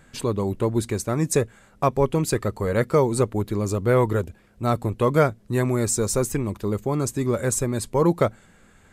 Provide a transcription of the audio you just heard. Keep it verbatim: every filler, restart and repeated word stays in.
Šla do autobuske stanice, a potom se, kako je rekao, zaputila za Beograd. Nakon toga njemu je sa sestrinog telefona stigla es em es poruka